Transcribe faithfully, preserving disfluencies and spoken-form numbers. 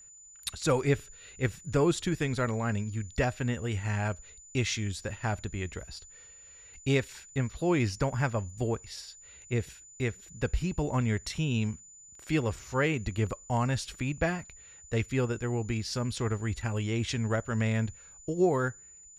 So if if those two things aren't aligning, you definitely have issues that have to be addressed. If employees don't have a voice, if if the people on your team feel afraid to give honest feedback, they feel that there will be some sort of retaliation, reprimand, or